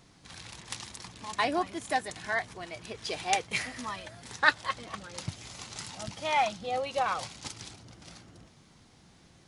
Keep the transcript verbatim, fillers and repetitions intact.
I hope this doesn't hurt when it hits your head. It might. It might. Okay, here we go.